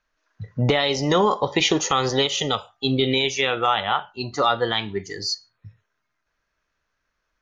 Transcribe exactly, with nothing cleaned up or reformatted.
There is no official translation of Indonesia Raya into other languages.